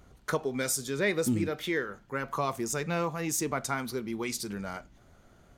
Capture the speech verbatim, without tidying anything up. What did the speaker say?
couple messages. Hey, let's mm. meet up here, grab coffee. It's like, no, I need to see if my time's going to be wasted or not.